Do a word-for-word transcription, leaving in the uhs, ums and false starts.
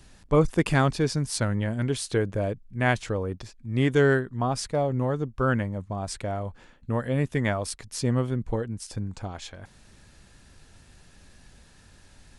Both the Countess and Sonia understood that, naturally, neither Moscow nor the burning of Moscow nor anything else could seem of importance to Natasha.